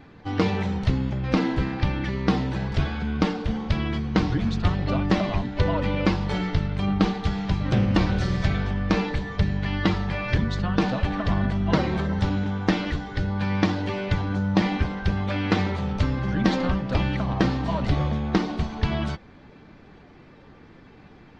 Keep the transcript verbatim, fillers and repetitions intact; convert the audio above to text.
Dreamstime dot com audio. Dreamstime dot com audio. Dreamstime dot com audio.